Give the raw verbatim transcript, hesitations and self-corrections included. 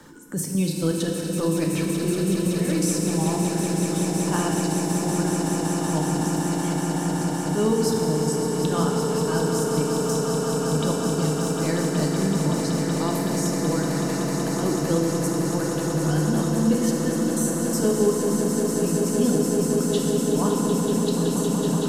The seniors village at the Bow Ridge is a very small, compact home. Those homes do not have space. You don't get a spare bedroom or a spare office or outbuildings support to run a home-based business. So, we feel people just want